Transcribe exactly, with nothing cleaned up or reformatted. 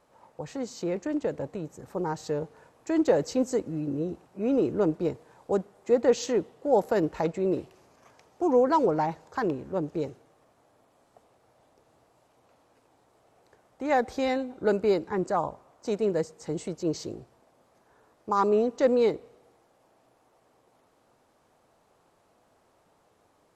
我是邪尊者的弟子富那舍，尊者亲自与你与你论辩，我觉得是过分抬举你，不如让我来看你论辩。第二天论辩按照既定的程序进行，马明正面